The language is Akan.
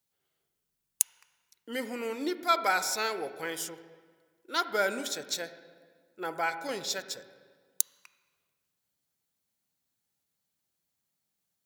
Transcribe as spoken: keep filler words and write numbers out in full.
Mihunu nipa baasa wɔ kwan so, na baanu hyɛ kyɛ, na baako nhyɛ kyɛ.